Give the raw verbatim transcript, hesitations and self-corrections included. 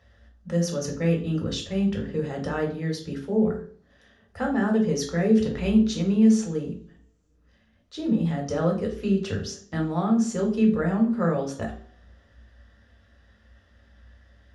This was a great English painter who had died years before, come out of his grave to paint Jimmie asleep. Jimmie had delicate features and long silky brown curls that